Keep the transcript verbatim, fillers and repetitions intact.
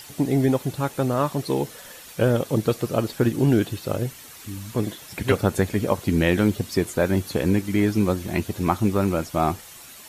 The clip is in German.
irgendwie noch einen Tag danach und so äh, und dass das alles völlig unnötig sei. Mhm. Und es gibt ja doch tatsächlich auch die Meldung, ich habe sie jetzt leider nicht zu Ende gelesen, was ich eigentlich hätte machen sollen, weil es war